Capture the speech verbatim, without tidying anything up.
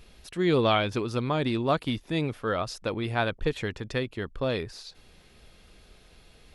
realize it was a mighty lucky thing for us that we had a pitcher to take your place.